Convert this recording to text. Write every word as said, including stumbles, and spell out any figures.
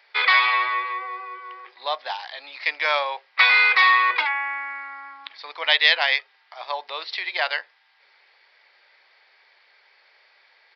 Love that. And you can go, so look what I did. I, I held those two together.